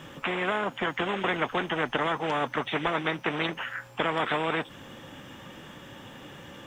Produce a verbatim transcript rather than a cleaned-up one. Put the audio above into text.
que da certidumbre en la fuente de trabajo a aproximadamente mil trabajadores.